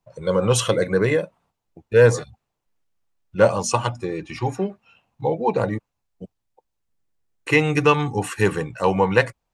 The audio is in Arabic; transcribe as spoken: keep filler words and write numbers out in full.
انما النسخه الاجنبيه ممتازه. لا انصحك ت- تشوفه، موجود على اليوتيوب. كينجدم اوف هيفن او مملكه